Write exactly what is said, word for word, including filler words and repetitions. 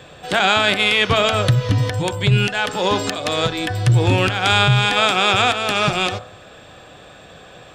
Saheb Govinda Pokhari Pune